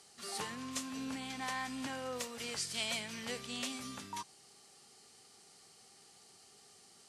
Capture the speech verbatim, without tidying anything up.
Soon then I noticed him looking